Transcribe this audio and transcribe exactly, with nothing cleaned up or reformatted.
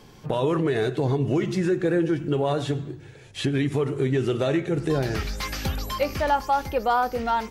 Power में है तो हम वही चीजें करें जो नवाज शरीफ और ये जरदारी करते आए हैं। इख्तलाफात के बाद इमरान